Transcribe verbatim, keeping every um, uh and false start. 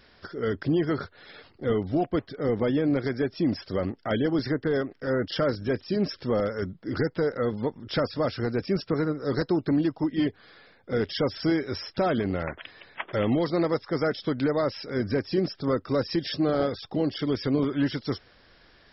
кнігах вопыт ваеннага дзяцінства. Але вось гэта час дзяцінства, гэта час вашага дзяцінства, гэта, гэта ў тым ліку і часы Сталіна. Можна нават сказаць, што для вас дзяцінства класічна скончылася, ну, лічыцца,